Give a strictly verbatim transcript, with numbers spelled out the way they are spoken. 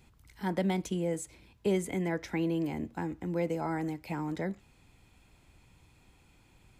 uh, the mentee is is in their training and um, and where they are in their calendar.